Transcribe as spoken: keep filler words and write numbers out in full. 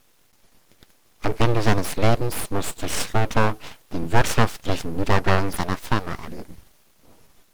Am Ende seines Lebens musste Schröter den wirtschaftlichen Niedergang seiner Firma erleben.